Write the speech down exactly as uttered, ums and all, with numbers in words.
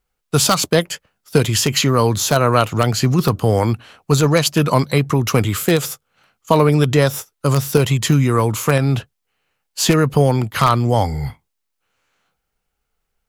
The suspect, thirty-six-year-old Sararat Rangsivuthaporn, was arrested on April twenty-fifth following the death of a thirty-two-year-old friend, Siriporn Khanwong.